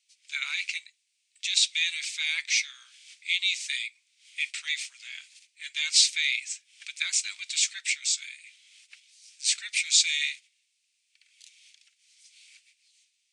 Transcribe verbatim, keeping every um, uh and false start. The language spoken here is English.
that I can just manufacture anything and pray for that. And that's faith. But that's not what the scriptures say. The scriptures say,